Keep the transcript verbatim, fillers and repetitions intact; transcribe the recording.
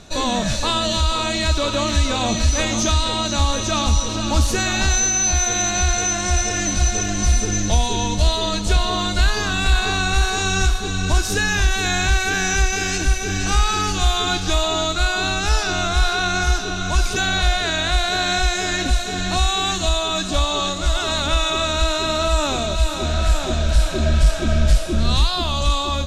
آقای دو دنیا ای جان آجا حسین آقا جانم حسین آقا جانم حسین آقا جانم آقا